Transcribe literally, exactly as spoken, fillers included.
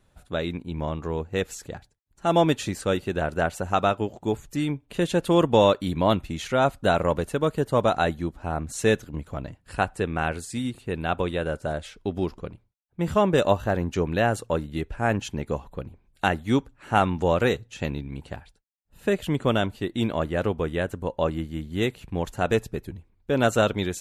و این ایمان رو حفظ کرد. تمام چیزهایی که در درس حبقوق گفتیم که چطور با ایمان پیش رفت در رابطه با کتاب ایوب هم صدق میکنه. خط مرزی که نباید ازش عبور کنیم. میخوام به آخرین جمله از آیه پنج نگاه کنیم. ایوب همواره چنین میکرد. فکر میکنم که این آیه رو باید با آیه یک مرتبط بدونیم. به نظر میرسه